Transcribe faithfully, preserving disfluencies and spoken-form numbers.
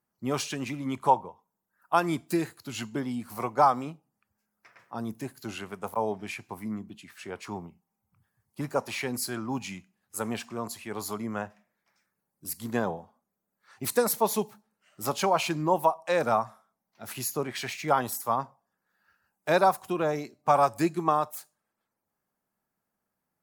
nie oszczędzili nikogo. Ani tych, którzy byli ich wrogami, ani tych, którzy wydawałoby się powinni być ich przyjaciółmi. Kilka tysięcy ludzi zamieszkujących Jerozolimę zginęło. I w ten sposób zaczęła się nowa era w historii chrześcijaństwa. Era, w której paradygmat